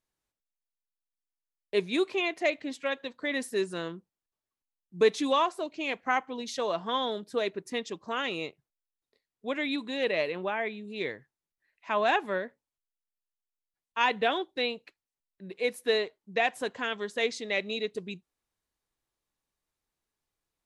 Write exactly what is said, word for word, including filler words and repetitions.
If you can't take constructive criticism, but you also can't properly show a home to a potential client, what are you good at and why are you here? However, I don't think it's the, that's a conversation that needed to be